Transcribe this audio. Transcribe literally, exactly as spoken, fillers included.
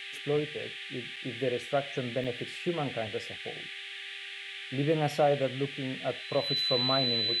exploited if, if the restriction benefits humankind as a whole. Leaving aside that looking at profits from mining would